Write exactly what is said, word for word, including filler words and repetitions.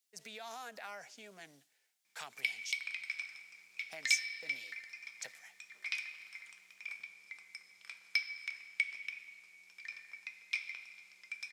is beyond our human comprehension. Hence the need to pray.